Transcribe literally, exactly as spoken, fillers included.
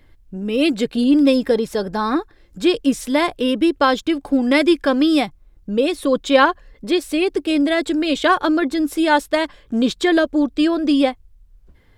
में जकीन नेईं करी सकदा आं जे इसलै एबी पाजटिव खूनै दी कमी ऐ। में सोचेआ जे सेह्त केंदरै च म्हेशा अमरजैंसी आस्तै निश्चल आपूर्ति होंदी ऐ।